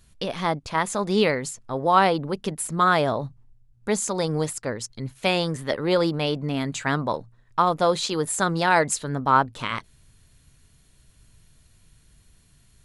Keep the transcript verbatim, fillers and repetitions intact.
It had tasseled ears, a wide, wicked smile, bristling whiskers, and fangs that really made Nan tremble, although she was some yards from the bobcat.